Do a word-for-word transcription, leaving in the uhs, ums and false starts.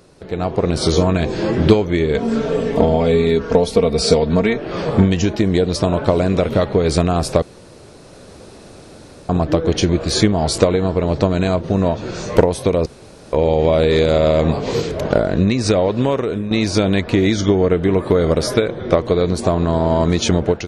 Naporne sezone dobije ovaj, prostora da se odmori, međutim jednostavno kalendar kako je za nas tako tako će biti svima ostalima, prema tome nema puno prostora ovaj, ni za odmor, ni za neke izgovore bilo koje vrste, tako da jednostavno mi ćemo početi